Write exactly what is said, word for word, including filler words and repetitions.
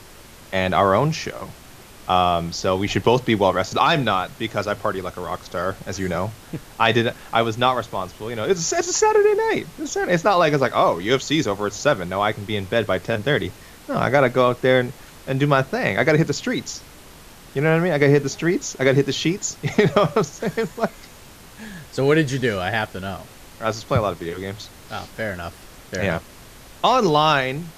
and our own show. Um, so we should both be well rested. I'm not, because I party like a rock star, as you know. I did. I was not responsible. You know, it's it's a Saturday night. It's, Saturday. It's not like it's like oh, U F C's over at seven. No, I can be in bed by ten thirty. No, I gotta go out there and, and do my thing. I gotta hit the streets. You know what I mean? I gotta hit the streets. I gotta hit the sheets. You know what I'm saying? Like, so what did you do? I have to know. I was just playing a lot of video games. Oh, fair enough. Fair yeah. enough. Online,